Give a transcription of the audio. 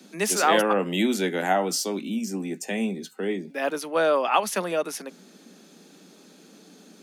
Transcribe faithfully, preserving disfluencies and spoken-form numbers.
And this, this is, era was, of music or how it's so easily attained is crazy. That as well. I was telling y'all this in the